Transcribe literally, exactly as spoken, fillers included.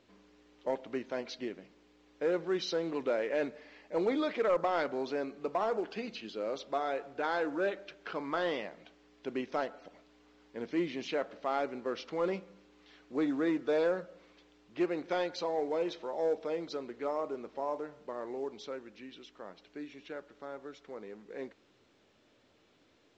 ought to be thanksgiving. Every single day. And and we look at our Bibles, and the Bible teaches us by direct command to be thankful. In Ephesians chapter five and verse twenty, we read there, giving thanks always for all things unto God and the Father by our Lord and Savior Jesus Christ. Ephesians chapter five verse twenty. And